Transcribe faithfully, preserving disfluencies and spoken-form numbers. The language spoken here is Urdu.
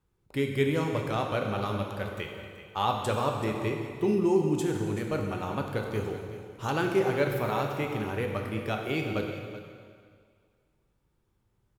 کہ گریہ و بکا پر ملامت کرتے۔ آپ جواب دیتے، تم لوگ مجھے رونے پر ملامت کرتے ہو، حالانکہ اگر فرات کے کنارے بکری کا ایک بچہ